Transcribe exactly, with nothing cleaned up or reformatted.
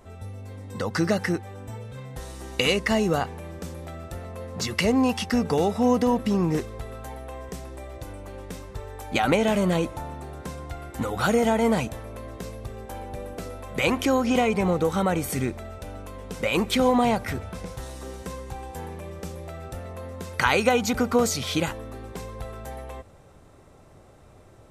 独学、英会話、受験に効く合法ドーピング、やめられない、逃れられない、勉強嫌いでもドハマりする勉強麻薬、海外塾講師平。